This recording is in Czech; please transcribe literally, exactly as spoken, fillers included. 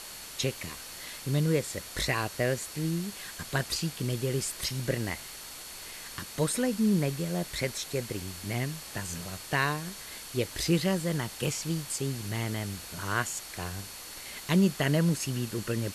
čeká. Jmenuje se Přátelství a patří k neděli stříbrné. A poslední neděle před Štědrým dnem, ta zlatá, je přiřazena ke svíci jménem Láska. Ani ta nemusí být úplně